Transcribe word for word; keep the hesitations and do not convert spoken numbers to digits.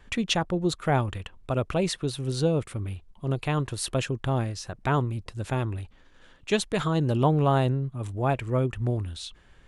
Tree Chapel was crowded, but a place was reserved for me on account of special ties that bound me to the family, just behind the long line of white-robed mourners.